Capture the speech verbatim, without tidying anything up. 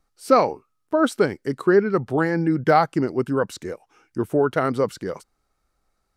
So, first thing, it created a brand new document with your upscale, your four times upscale.